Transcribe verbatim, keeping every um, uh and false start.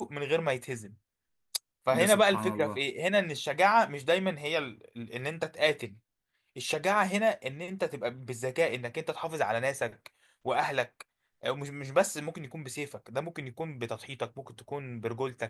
من غير ما يتهزم. يا فهنا بقى سبحان الفكرة في الله. ايه، هنا ان الشجاعة مش دايما هي ال... ال- ان انت تقاتل. الشجاعة هنا ان انت تبقى بالذكاء، انك انت تحافظ على ناسك واهلك. أو مش مش بس ممكن يكون بسيفك، ده ممكن يكون بتضحيتك، ممكن تكون برجولتك.